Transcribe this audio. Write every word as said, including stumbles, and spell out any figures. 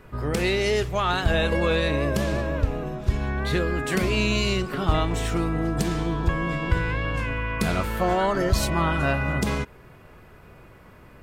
Great wide way till the dream comes true and a funny smile